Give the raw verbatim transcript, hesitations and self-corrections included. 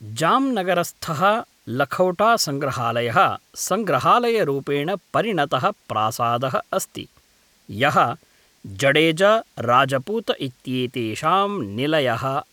जाम्नगरस्थः लखौटासङ्ग्रहालयः सङ्ग्रहालयरूपेण परिणतः प्रासादः अस्ति, यः जडेजा राजपूत इत्येतेषां निलयः